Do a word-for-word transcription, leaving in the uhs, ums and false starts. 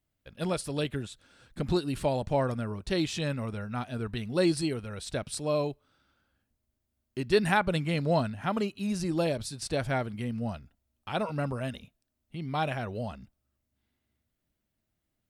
unless the Lakers completely fall apart on their rotation or they're not, they're being lazy or they're a step slow. It didn't happen in game one. How many easy layups did Steph have in game one? I don't remember any. He might have had one.